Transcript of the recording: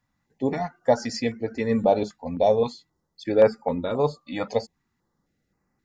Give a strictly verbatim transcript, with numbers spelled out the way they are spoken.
Prefectura casi siempre tienen varios condados, ciudades-condados y otras subprefecturas.